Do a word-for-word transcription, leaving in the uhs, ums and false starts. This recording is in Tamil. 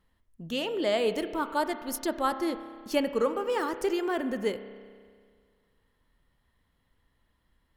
கேம்ல எதிர்பார்க்காத ட்விஸ்ட பார்த்து எனக்கு ரொம்பவே ஆச்சரியமா இருந்தது.